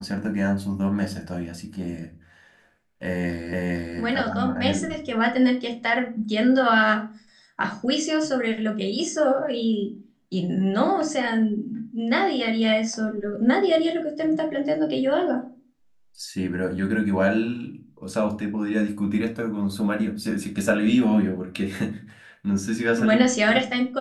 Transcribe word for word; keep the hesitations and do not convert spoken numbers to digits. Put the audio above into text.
¿cierto? Quedan sus dos meses todavía, así que eh, Bueno, dos para él. meses que va a tener que estar yendo a, a juicio sobre lo que hizo y, y no, o sea, nadie haría eso, lo- nadie haría lo que usted me está planteando que yo haga. Sí, pero yo creo que igual, o sea, usted podría discutir esto con su marido, si, si es que sale vivo, obvio, porque no sé si va a salir. Bueno, si ahora está en